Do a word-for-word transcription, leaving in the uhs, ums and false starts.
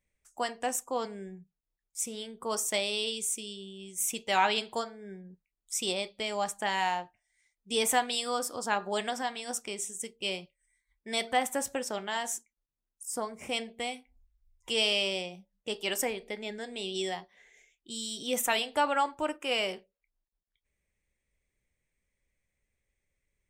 cuentas con cinco, seis y si te va bien con siete o hasta diez amigos, o sea, buenos amigos que dices de que neta estas personas son gente que, que quiero seguir teniendo en mi vida. Y, y está bien cabrón porque